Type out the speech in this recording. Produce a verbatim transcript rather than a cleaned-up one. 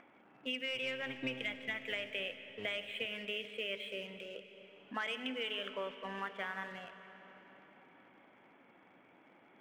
ఈ వీడియో కనుక మీకు నచ్చినట్లయితే లైక్ చేయండి, షేర్ చేయండి. మరిన్ని వీడియోల కోసం మా ఛానల్ని